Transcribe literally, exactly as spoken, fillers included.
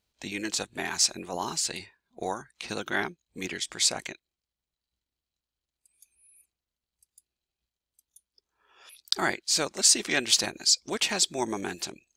the units of mass and velocity, or kilogram meters per second. Alright, so let's see if we understand this. Which has more momentum?